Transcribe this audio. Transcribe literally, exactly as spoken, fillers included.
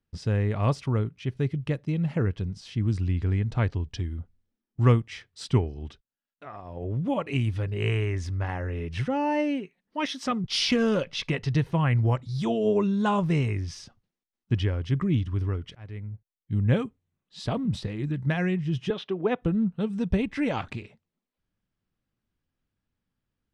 Say asked Roach if they could get the inheritance she was legally entitled to. Roach stalled. Oh, what even is marriage, right? Why should some church get to define what your love is? The judge agreed with Roach, adding, You know, some say that marriage is just a weapon of the patriarchy.